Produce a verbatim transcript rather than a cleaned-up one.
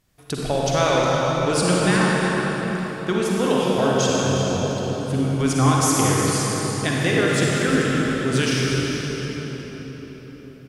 To Paul Child was no matter. There was little hardship involved, food was not scarce, and their security was assured.